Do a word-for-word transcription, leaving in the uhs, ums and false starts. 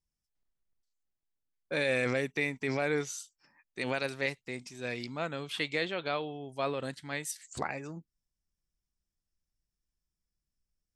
É, vai ter, tem vários, tem várias vertentes aí. Mano, eu cheguei a jogar o Valorant, mas faz um